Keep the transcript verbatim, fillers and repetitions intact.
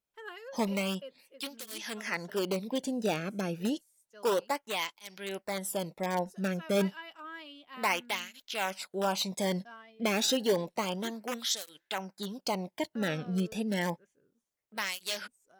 Hôm nay, chúng tôi hân hạnh gửi đến quý thính giả bài viết của tác giả Andrew Benson Brown mang tên Đại tá George Washington đã sử dụng tài năng quân sự trong chiến tranh cách mạng như thế nào. Bài do